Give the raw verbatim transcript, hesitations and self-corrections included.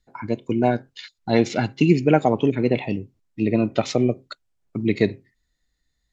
حاجات كلها هيف- هتيجي في بالك على طول الحاجات الحلوه اللي كانت بتحصل لك قبل كده.